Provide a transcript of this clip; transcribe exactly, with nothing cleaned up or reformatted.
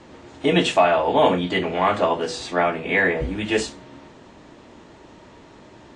image file alone, you didn't want all this surrounding area, you would just